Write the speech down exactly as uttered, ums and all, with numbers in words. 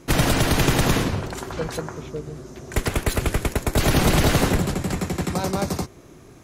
चल चल पुश हो गया। मार मार